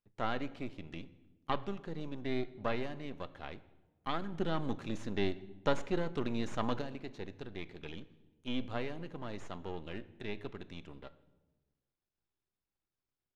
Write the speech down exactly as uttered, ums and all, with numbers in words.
താരിഖെ ഹിന്ദി, അബ്ദുൽ കരീമിന്റെ ബയാനെ വഖായ്, ആനന്ദ്-റാം മുഖ്ലിസിന്റെ തസ്കിറ തുടങ്ങിയ സമകാലിക ചരിത്രരേഖകളിൽ ഈ ഭയാനകമായ സംഭവങ്ങൾ രേഖപ്പെടുത്തിയിട്ടുണ്ട്.